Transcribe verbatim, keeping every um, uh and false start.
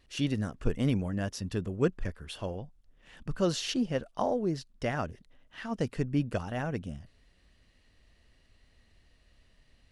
She did not put any more nuts into the woodpecker's hole, because she had always doubted how they could be got out again.